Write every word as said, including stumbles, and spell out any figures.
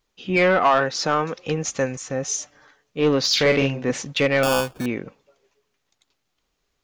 Here are some instances illustrating this general view.